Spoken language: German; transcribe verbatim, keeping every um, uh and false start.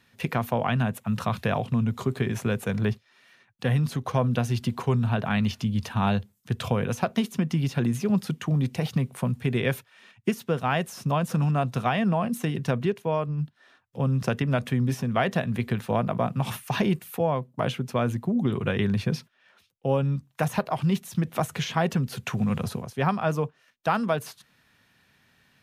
P K V-Einheitsantrag, der auch nur eine Krücke ist letztendlich, dahin zu kommen, dass ich die Kunden halt eigentlich digital betreue. Das hat nichts mit Digitalisierung zu tun. Die Technik von P D F ist bereits neunzehnhundertdreiundneunzig etabliert worden und seitdem natürlich ein bisschen weiterentwickelt worden, aber noch weit vor beispielsweise Google oder ähnliches. Und das hat auch nichts mit was Gescheitem zu tun oder sowas. Wir haben also dann, weil es